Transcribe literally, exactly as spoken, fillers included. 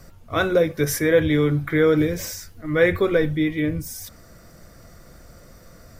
Unlike the Sierra Leone Creoles, Americo-Liberians